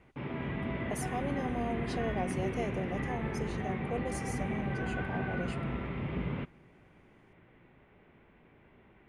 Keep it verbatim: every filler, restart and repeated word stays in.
پس همین آمار میشه به وضعیت عدالت آموزشی در کل سیستم آموزش و پرورش بود.